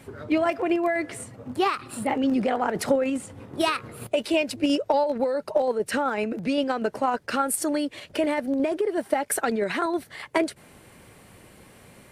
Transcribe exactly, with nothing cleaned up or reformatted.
You like when he works? Yes. Does that mean you get a lot of toys? Yes. It can't be all work all the time. Being on the clock constantly can have negative effects on your health and